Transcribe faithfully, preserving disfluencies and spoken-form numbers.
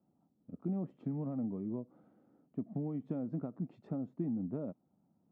끊임없이 질문하는 거 이거 좀 부모 입장에서는 가끔 귀찮을 수도 있는데